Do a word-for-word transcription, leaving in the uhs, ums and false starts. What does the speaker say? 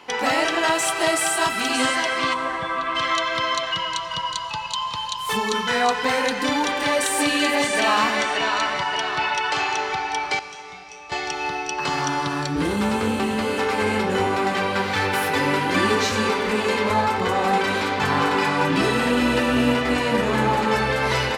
Per la stessa via, furbe o perdute si vedrà. Amiche noi, felici prima o poi. Amiche noi,